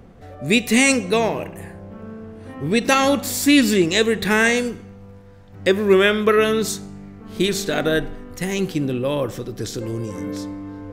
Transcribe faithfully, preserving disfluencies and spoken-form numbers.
We thank God without ceasing. Every time, every remembrance, he started thanking the Lord for the Thessalonians.